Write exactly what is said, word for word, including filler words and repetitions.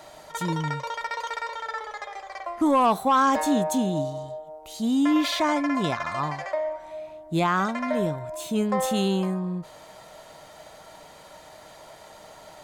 今落花寂寂啼山鸟，杨柳青青